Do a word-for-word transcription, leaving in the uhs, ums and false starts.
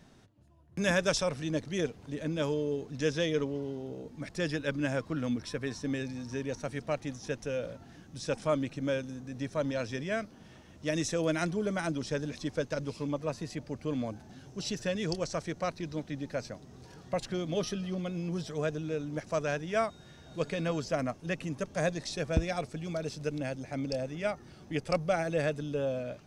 هذا شرف لنا كبير، لانه الجزائر محتاجه لابنائها كلهم. الكشافيه الاسلاميه الجزائريه صافي بارتي دو سات دو سات فامي كيما دي فامي الجيريان، يعني سواء عنده ولا ما عندوش. هذا الاحتفال تاع الدخول المدرسي سي بور تو الموند. والشيء الثاني هو صافي بارتي دون ليديكاسيون، باسكو ماهوش اليوم نوزعوا هذه المحفظه هذه وكانه وزعنا، لكن تبقى هذا الكشاف هذا يعرف اليوم علاش درنا هذه الحمله هذه ويتربى على هذا